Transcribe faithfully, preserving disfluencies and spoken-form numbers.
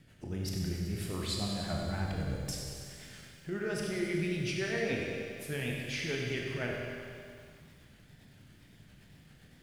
Pleased to bring the first song to have rap in it. Who does K V J think should get credit?